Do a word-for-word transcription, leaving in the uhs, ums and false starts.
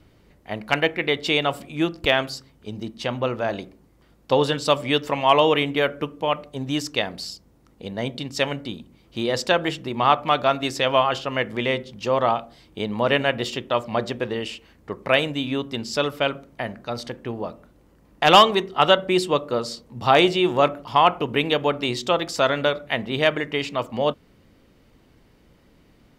and conducted a chain of youth camps in the Chambal Valley. Thousands of youth from all over India took part in these camps. In nineteen seventy, he established the Mahatma Gandhi Seva Ashram at village Jora in Morena district of Madhya Pradesh to train the youth in self-help and constructive work. Along with other peace workers, Bhaiji worked hard to bring about the historic surrender and rehabilitation of more